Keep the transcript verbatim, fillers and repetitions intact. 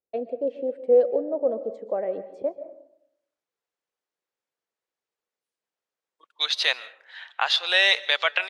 Line থেকে shift হয়ে অন্য কোনো কিছু করার ইচ্ছে? Good question. আসলে ব্যাপারটা